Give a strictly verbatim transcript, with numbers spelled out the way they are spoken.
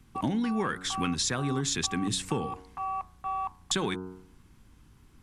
only works when the cellular system is full. So it